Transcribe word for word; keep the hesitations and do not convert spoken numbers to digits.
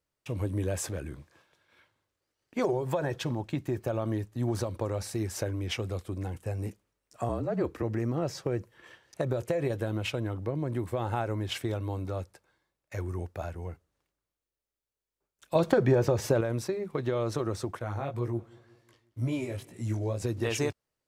hogy mi lesz velünk. Jó, van egy csomó kitétel, amit józan paraszt észre mi is oda tudnánk tenni. A hmm. nagyobb probléma az, hogy ebbe a terjedelmes anyagban mondjuk van három és fél mondat Európáról. A többi az azt jellemzi, hogy az orosz-ukrán háború miért jó az Egyesült